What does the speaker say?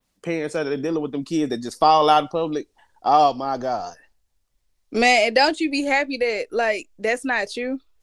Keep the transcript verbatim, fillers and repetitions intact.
parents out there dealing with them kids that just fall out in public. Oh my God. Man, don't you be happy that like that's not you?